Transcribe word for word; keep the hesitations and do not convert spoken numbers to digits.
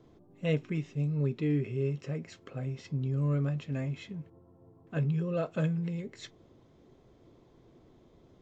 Everything we do here takes place in your imagination, and you'll only exp